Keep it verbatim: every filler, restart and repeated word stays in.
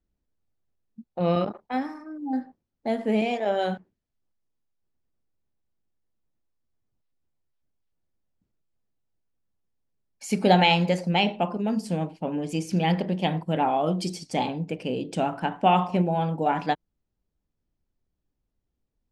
Oh, ah, è vero. Sicuramente, secondo me i Pokémon sono famosissimi anche perché ancora oggi c'è gente che gioca a Pokémon, guarda.